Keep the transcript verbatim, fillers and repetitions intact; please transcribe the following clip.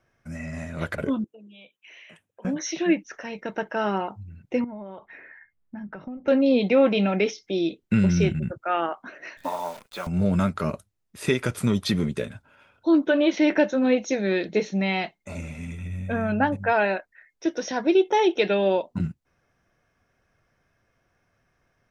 ね、わかる。ほんとに。面白い使い方か。うん。でも、なんかほんとに料理のレシピうんう教えてんうん。とか、ああ、じゃあもうなんか、生活の一部みたいな。ほんとに生活の一部ですね。へうん、なんえ。か、ちょっと喋りたいけど、うん。